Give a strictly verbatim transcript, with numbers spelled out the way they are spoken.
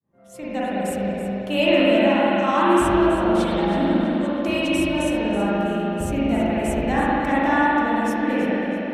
ಸಿದ್ಧಪಡಿಸಿ ಕೇಳುಗರ ಆಲಿಸುವ ಸಂಶಯವನ್ನು ಉತ್ತೇಜಿಸುವ ಸಲುವಾಗಿ ಸಿದ್ಧಪಡಿಸಿದ ಕಥಾ ಧ್ವನಿ ಸುಳಿವು.